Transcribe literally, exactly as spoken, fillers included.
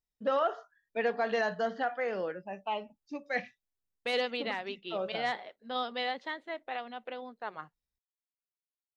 Dos, pero ¿cuál de las dos sea peor? O sea, están súper, Pero mira, súper Vicky, me chistosas. da, no, me da chance para una pregunta más.